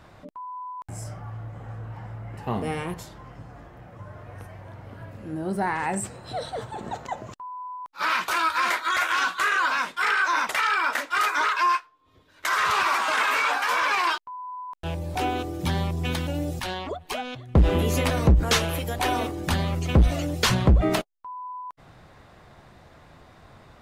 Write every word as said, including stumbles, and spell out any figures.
Tongue. That. And those eyes.